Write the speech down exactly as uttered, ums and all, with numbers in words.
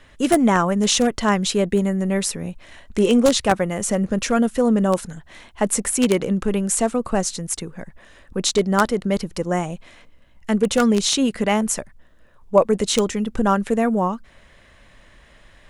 Even now, in the short time she had been in the nursery, the English governess and Matrona Filimonovna had succeeded in putting several questions to her, which did not admit of delay, and which only she could answer. What were the children to put on for their walk?